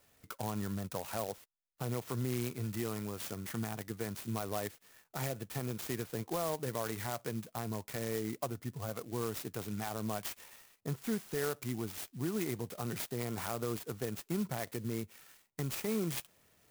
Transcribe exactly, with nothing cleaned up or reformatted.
on your mental health. I know for me, in dealing with some traumatic events in my life, I had the tendency to think, well, they've already happened, I'm okay, other people have it worse, it doesn't matter much. And through therapy was really able to understand how those events impacted me and changed